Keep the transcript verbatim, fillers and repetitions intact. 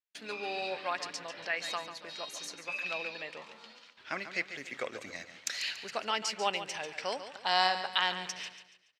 From the war right into modern day songs with lots of sort of rock and roll in the middle. How many people have you got living here? We've got ninety-one in total, um, and